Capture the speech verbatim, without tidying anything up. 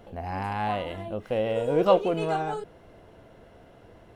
ได้โอเคขอบคุณมาก